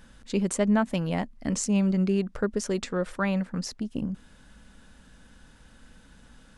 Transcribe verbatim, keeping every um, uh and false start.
She had said nothing yet, and seemed indeed purposely to refrain from speaking.